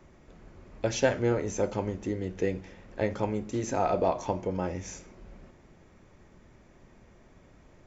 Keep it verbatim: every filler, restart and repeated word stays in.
a shared meal is a committee meeting and committees are about compromise